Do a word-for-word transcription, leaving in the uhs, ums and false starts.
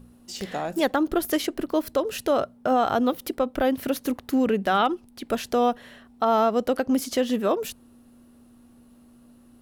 считать. Нет, там просто еще прикол в том, что э, оно типа про инфраструктуры, да, типа что э, вот то, как мы сейчас живем,